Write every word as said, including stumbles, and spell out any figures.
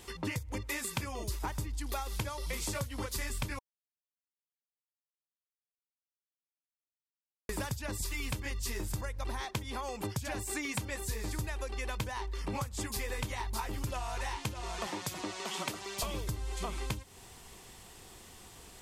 Get with this dude. I teach you about dope and show you what this do. I just these bitches, break up happy homes, just seize misses. You never get a back once you get a yap. How you love that? Uh, uh, uh, uh, uh.